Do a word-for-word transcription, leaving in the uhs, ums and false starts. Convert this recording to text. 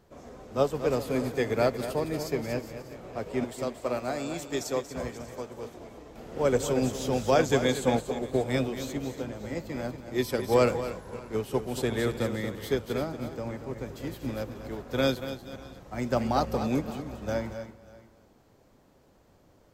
Das operações integradas só nesse semestre aqui no estado do Paraná, em especial aqui na região de Foz do Iguaçu? Olha, são, são vários eventos que estão ocorrendo simultaneamente, né? Esse agora, eu sou conselheiro também do CETRAN, então é importantíssimo, né? Porque o trânsito ainda mata muito, né?